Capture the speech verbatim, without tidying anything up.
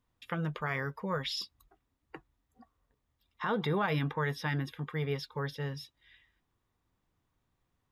from the prior course. How do I import assignments from previous courses?